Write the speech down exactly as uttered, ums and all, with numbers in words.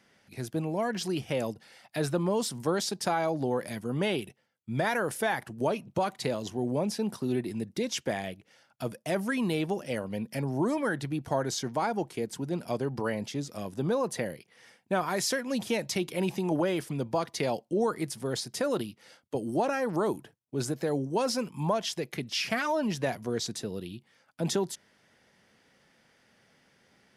has been largely hailed as the most versatile lure ever made. Matter of fact, white bucktails were once included in the ditch bag of every naval airman and rumored to be part of survival kits within other branches of the military. Now, I certainly can't take anything away from the bucktail or its versatility, but what I wrote was that there wasn't much that could challenge that versatility until